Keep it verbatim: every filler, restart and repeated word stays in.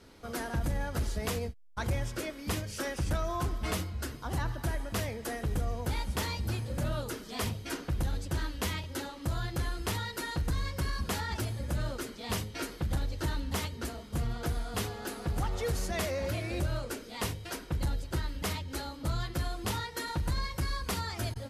that I've ever seen. I guess if you say so, I'll have to pack my things and go. That's right, hit the road, Jack. Don't you come back no more, no more, no more, no more. Hit the road, Jack. Don't you come back no more. What you say? Hit the road, Jack. Don't you come back no more, no more, no more, no more. Hit the